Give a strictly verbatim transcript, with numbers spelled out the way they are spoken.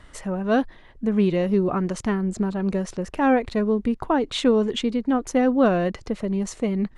However, the reader who understands Madame Goesler's character will be quite sure that she did not say a word to Phineas Finn.